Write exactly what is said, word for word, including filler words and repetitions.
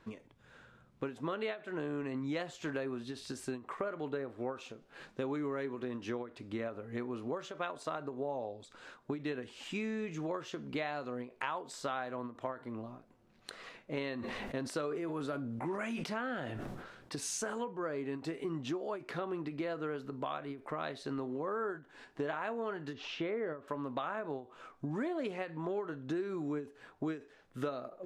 it. But it's Monday afternoon, and yesterday was just this incredible day of worship that we were able to enjoy together. It was worship outside the walls. We did a huge worship gathering outside on the parking lot. And and so it was a great time to celebrate and to enjoy coming together as the body of Christ. And the word that I wanted to share from the Bible really had more to do with with the